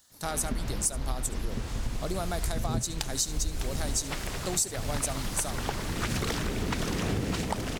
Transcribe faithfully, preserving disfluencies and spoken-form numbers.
它差 一点三趴 左右。好，另外卖开发金、台新金、国泰金都是两万张以上。